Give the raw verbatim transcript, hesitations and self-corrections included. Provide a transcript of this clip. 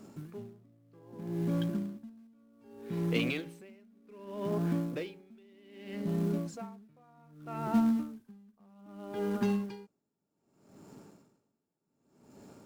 En el centro de inmensa faja.